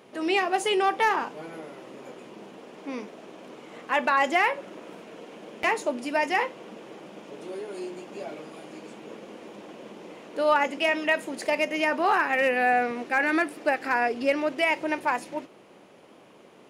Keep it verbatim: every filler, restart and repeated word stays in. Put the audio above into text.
তুমি আবার সেই নটা। হুম, আর বাজার, সবজি বাজার। তো আজকে আমরা ফুচকা খেতে যাব, আর কারণ আমার ইয়ের মধ্যে এখন ফাস্টফুড